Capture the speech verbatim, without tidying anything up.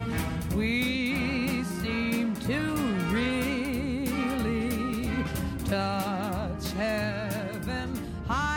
We seem to really touch heaven high.